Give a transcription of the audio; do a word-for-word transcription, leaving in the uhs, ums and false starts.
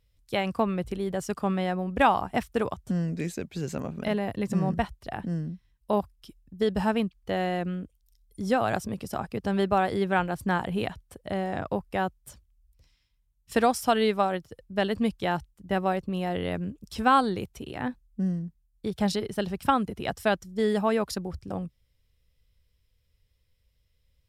jag än kommer till Ida så kommer jag må bra efteråt. Mm, det är precis samma för mig. Eller liksom mm. må bättre. Mm. Och vi behöver inte um, göra så mycket saker utan vi är bara i varandras närhet. Eh, och att för oss har det ju varit väldigt mycket att det har varit mer um, kvalitet mm. i kanske istället för kvantitet. För att vi har ju också bott långt